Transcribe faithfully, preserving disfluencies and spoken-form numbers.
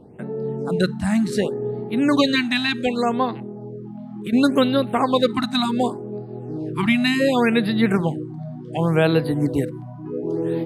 அந்த தேங்க்ஸ் இன்னும் கொஞ்சம் டிலே பண்ணலாமா, இன்னும் கொஞ்சம் தாமதப்படுத்தலாமா அப்படின்னு அவன் என்ன செஞ்சுட்டு இருப்பான், அவன் வேலை செஞ்சுட்டே இருப்பான்.